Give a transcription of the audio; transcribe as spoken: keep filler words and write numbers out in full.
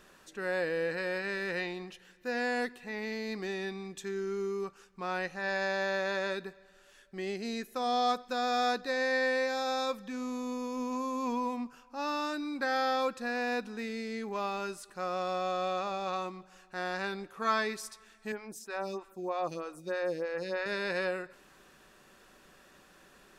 Strange there came into my head, methought the day of doom undoubtedly was come, and Christ himself was there.